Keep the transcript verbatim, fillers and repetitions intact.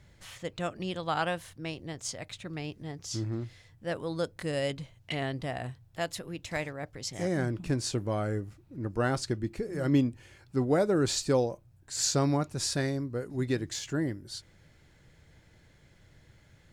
that don't need a lot of maintenance, extra maintenance, mm-hmm. that will look good, and uh, that's what we try to represent. And can survive Nebraska because, I mean, the weather is still somewhat the same, but we get extremes.